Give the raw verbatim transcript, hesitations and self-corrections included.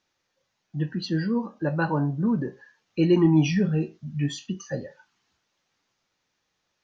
Depuis ce jour, la Baronne Blood est l'ennemie juré de Spitfire.